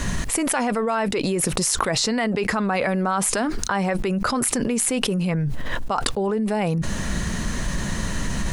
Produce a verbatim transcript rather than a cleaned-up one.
Since I have arrived at years of discretion and become my own master, I have been constantly seeking him, but all in vain.